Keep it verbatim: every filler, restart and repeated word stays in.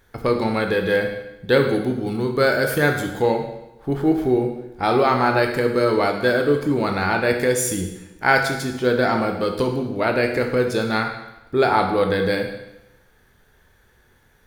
eƒe gɔmedede de go bubu nu be efia dukɔ, ƒuƒoƒo alo ame aɖeke be wòade eɖokui wɔna aɖeke si atsi tsitre ɖe amegbetɔ bubu aɖeke ƒe dzena kple ablɔɖeɖe.